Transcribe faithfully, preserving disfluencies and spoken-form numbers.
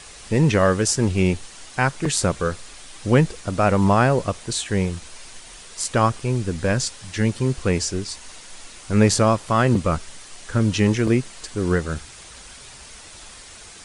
Then Jarvis and he, after supper, went about a mile up the stream, stalking the best drinking places, and they saw a fine buck come gingerly to the river.